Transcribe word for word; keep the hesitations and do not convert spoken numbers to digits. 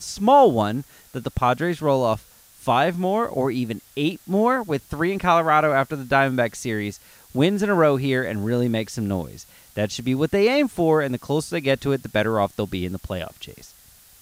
small one that the Padres roll off five more or even eight more with three in Colorado after the Diamondback series, wins in a row here, and really make some noise. That should be what they aim for, and the closer they get to it, the better off they'll be in the playoff chase.